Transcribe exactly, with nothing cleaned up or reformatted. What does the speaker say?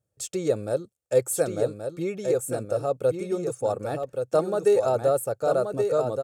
H T M L, X M L, P D F ನಂತಹ ಪ್ರತಿಯೊಂದು format ತಮ್ಮದೇ ಆದ ಸಕಾರಾತ್ಮಕ